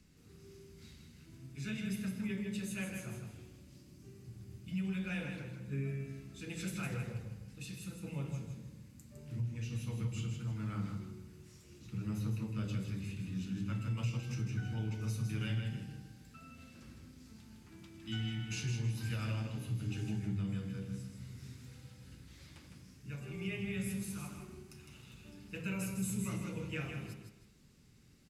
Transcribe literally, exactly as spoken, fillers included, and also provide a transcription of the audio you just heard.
Jeżeli występuje bicie serca i nie ulegają, że nie przestają, to się chcę pomodlić. Również osoby przed kamerami, które nas oglądacie w tej chwili, jeżeli takie masz odczucie, połóż na sobie rękę i przyjmuj z wiarą to, co będzie mówił Damian teraz. Ja w imieniu Jezusa, ja teraz usuwam te objawy.